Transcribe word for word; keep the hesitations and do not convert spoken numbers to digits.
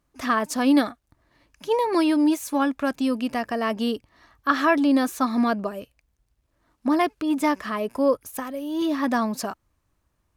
थाहा छैन किन म यो मिस वर्ल्ड प्रतियोगिताका लागि आहार लिन सहमत भएँ। मलाई पिज्जा खाएको साह्रै याद आउँछ।